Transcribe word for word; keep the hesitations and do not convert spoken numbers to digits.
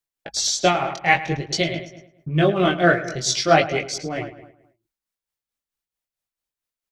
stopped after the tenth. No one on Earth has tried to explain.